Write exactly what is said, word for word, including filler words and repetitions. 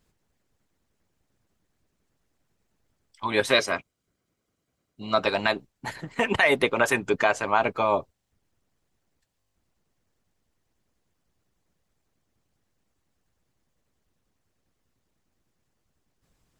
Julio César, no te con nadie, nadie te conoce en tu casa, Marco.